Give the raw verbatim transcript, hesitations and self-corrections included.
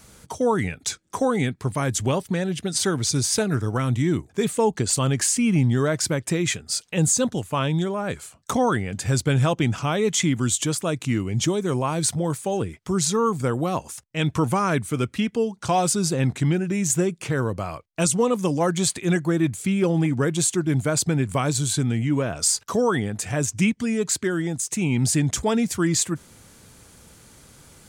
Corient. Corient provides wealth management services centered around you. They focus on exceeding your expectations and simplifying your life. Corient has been helping high achievers just like you enjoy their lives more fully, preserve their wealth, and provide for the people, causes, and communities they care about. As one of the largest integrated fee-only registered investment advisors in the U S, Corient has deeply experienced teams in twenty-three strategic